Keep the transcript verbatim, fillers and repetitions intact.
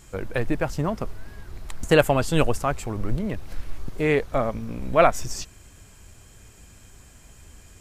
elle était pertinente. C'était la formation du Rostarac sur le blogging. Et euh, voilà, c'est